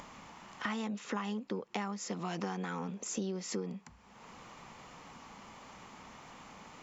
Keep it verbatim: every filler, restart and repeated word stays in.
I am flying to El Salvador now. See you soon.